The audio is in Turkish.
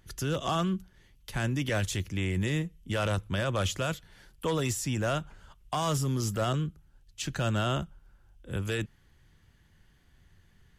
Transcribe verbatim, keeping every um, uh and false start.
yaptığı an kendi gerçekliğini yaratmaya başlar. Dolayısıyla ağzımızdan çıkana ve